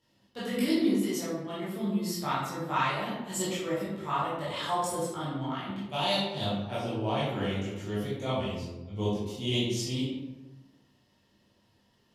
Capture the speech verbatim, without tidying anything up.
But the good news is our wonderful new sponsor, Via, has a terrific product that helps us unwind. Viant Hemp has a wide range of terrific gummies in both the T H C